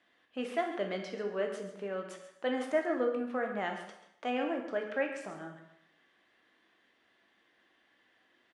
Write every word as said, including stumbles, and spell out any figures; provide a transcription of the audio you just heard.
He sent them into the woods and fields, but instead of looking for a nest, they only played pranks on him.